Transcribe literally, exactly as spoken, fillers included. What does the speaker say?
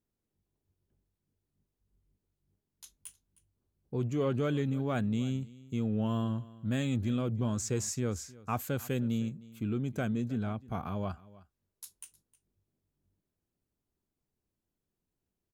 Ojú ọjọ́ lè ní wà ní ìwọ̀n mẹ́rìndínlọ́gbọ̀n Celsius, afẹ́fẹ́ ní kìlómítà méjìlá per hour.